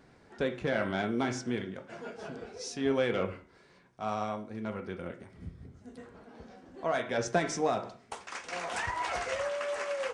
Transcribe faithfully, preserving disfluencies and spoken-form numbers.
Take care, man. Nice meeting you. See you later. Um, he never did it again. All right, guys. Thanks a lot.